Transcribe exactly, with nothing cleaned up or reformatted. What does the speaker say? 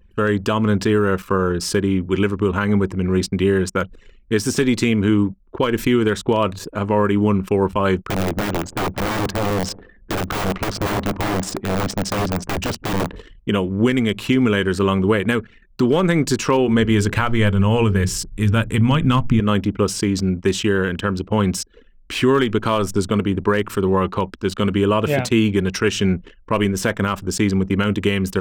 very dominant era for City, with Liverpool hanging with them in recent years, that it's the City team who quite a few of their squad have already won four or five Premier League medals. They've nine times, they've got plus ninety points in recent seasons. They've just been, you know, winning accumulators along the way. Now, the one thing to throw maybe as a caveat in all of this is that it might not be a ninety plus season this year in terms of points, purely because there's going to be the break for the World Cup. There's going to be a lot of yeah. fatigue and attrition probably in the second half of the season with the amount of games they're